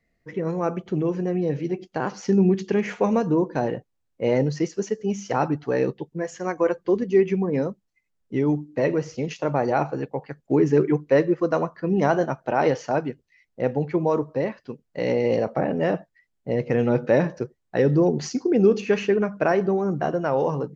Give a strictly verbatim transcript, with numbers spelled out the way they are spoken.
criar um hábito novo na minha vida que tá sendo muito transformador, cara. É, não sei se você tem esse hábito, é, eu tô começando agora todo dia de manhã, eu pego assim, antes de trabalhar, fazer qualquer coisa, eu, eu pego e vou dar uma caminhada na praia, sabe? É bom que eu moro perto, é, a praia, né? É, querendo ou não é perto, aí eu dou cinco minutos, já chego na praia e dou uma andada na orla,